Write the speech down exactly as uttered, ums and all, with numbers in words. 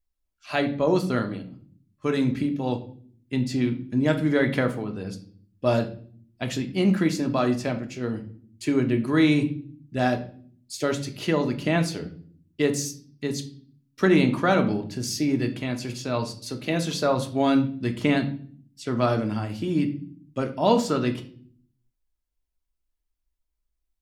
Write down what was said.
hypothermia, putting people into, and you have to be very careful with this, but actually increasing the body temperature to a degree that starts to kill the cancer. It's, it's pretty incredible to see that cancer cells, so cancer cells, one, they can't survive in high heat, but also they